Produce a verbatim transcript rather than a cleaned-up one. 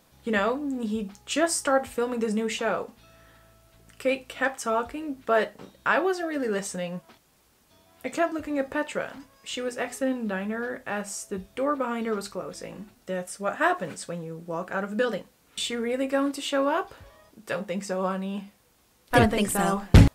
You know, he just started filming this new show. Kate kept talking, but I wasn't really listening. I kept looking at Petra. She was exiting the diner as the door behind her was closing. That's what happens when you walk out of a building. Is she really going to show up? Don't think so, honey. I don't, I don't think, think so. so.